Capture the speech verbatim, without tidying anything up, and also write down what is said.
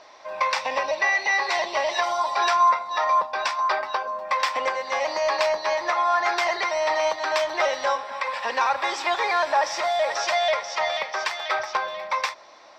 نعرفش في غياب شيء شيء شيء